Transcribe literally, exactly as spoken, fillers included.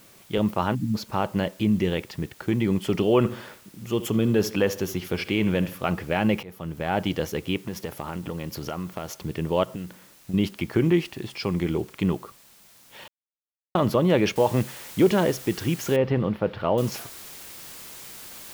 Ihrem Verhandlungspartner indirekt mit Kündigung zu drohen. So zumindest lässt es sich verstehen, wenn Frank Wernicke von Verdi das Ergebnis der Verhandlungen zusammenfasst mit den Worten: Nicht gekündigt ist schon gelobt genug. Und Sonja gesprochen. Jutta ist Betriebsrätin und Vertrauens